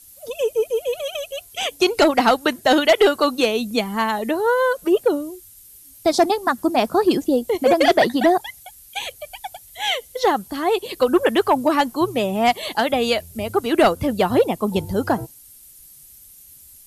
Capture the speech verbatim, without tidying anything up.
Chính câu Đạo Minh Tự đã đưa con về nhà đó, biết không? Tại sao nét mặt của mẹ khó hiểu vậy? Mẹ đang nghĩ bậy gì đó? Ràm Thái, con đúng là đứa con ngoan của mẹ. Ở đây mẹ có biểu đồ theo dõi nè, con nhìn thử coi.